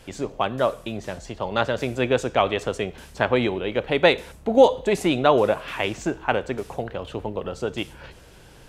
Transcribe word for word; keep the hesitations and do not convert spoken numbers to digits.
也是环绕音响系统。那相信这个是高阶车型才会有的一个配备。不过最吸引到我的还是它的这个空调出风口的设计。